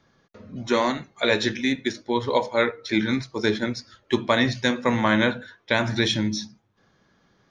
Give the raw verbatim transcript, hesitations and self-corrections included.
John allegedly disposed of her children's possessions to punish them for minor transgressions.